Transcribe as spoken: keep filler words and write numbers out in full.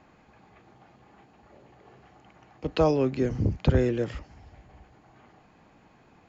патология трейлер